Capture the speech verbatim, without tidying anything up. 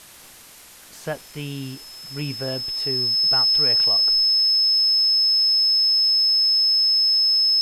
set the reverb to about three o'clock.